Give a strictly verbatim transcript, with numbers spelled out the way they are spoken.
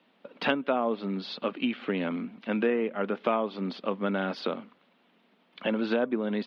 ten thousands of Ephraim, and they are the thousands of Manasseh. And of Zebulun he